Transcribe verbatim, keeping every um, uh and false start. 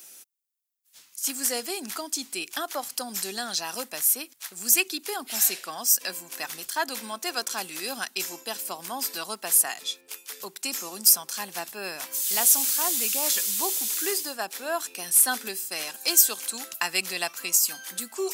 Si vous avez une quantité importante de linge à repasser, vous équiper en conséquence vous permettra d'augmenter votre allure et vos performances de repassage. Optez pour une centrale vapeur. La centrale dégage beaucoup plus de vapeur qu'un simple fer et surtout avec de la pression. Du coup,